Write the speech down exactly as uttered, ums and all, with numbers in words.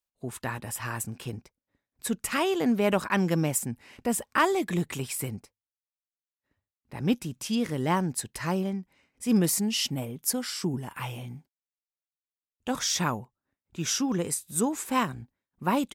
ruft da das Hasenkind. »Zu teilen wär doch angemessen, dass alle glücklich sind.« Damit die Tiere lernen zu teilen, sie müssen schnell zur Schule eilen. Doch schau, die Schule ist so fern, weit